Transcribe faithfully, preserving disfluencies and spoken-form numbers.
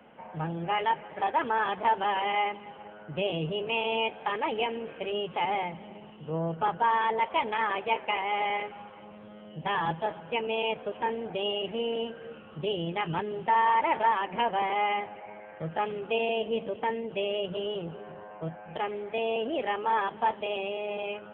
मंगलप्रद माधव देहि मे तनयं श्रीश गोपबालक नायक दासस्य मे सुतं देहि दीनमन्दार राघव सुतं देहि सुतं देहि पुत्रं देहि रमापते।